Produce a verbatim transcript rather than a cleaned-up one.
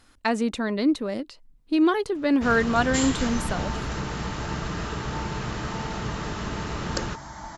As he turned into it, he might have been heard muttering to himself.